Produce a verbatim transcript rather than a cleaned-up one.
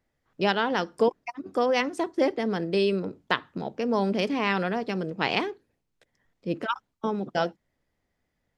Do đó là cố gắng cố gắng sắp xếp để mình đi m- tập một cái môn thể thao nào đó cho mình khỏe. Thì có một đợt